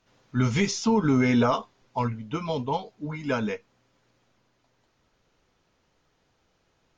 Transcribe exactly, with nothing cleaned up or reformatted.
Le vaisseau le héla en lui demandant où il allait.